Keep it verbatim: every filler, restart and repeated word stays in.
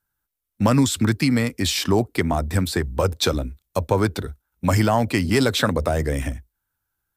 मनुस्मृति में इस श्लोक के माध्यम से बदचलन, अपवित्र महिलाओं के ये लक्षण बताए गए हैं।